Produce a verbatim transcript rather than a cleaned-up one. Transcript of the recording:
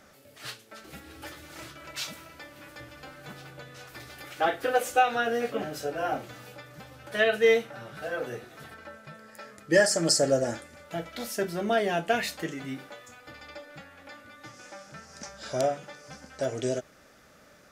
डॉक्टर अस्सलाम वालेकुम। सलाम। خیر دی؟ خیر دی. بیا څه مسله ده؟ ډاکټر صاحب زما یاداشت تللی دي. ښه دا خو ډېره